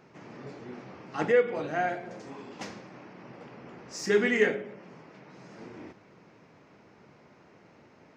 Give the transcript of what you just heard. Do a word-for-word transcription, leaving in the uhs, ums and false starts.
அதே போல செவிலியர்